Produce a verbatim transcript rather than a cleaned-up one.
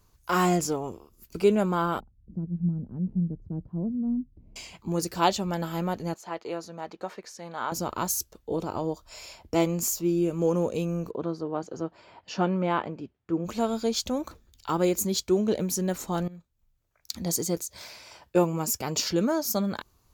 Also, beginnen wir mal, sag ich mal, an Anfang der zweitausender. Musikalisch war meine Heimat in der Zeit eher so mehr die Gothic-Szene, also Asp oder auch Bands wie Mono Incorporated oder sowas. Also schon mehr in die dunklere Richtung, aber jetzt nicht dunkel im Sinne von, das ist jetzt irgendwas ganz Schlimmes, sondern